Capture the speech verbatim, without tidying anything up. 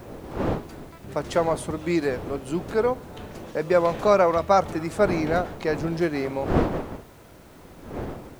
Facciamo assorbire lo zucchero e abbiamo ancora una parte di farina che aggiungeremo.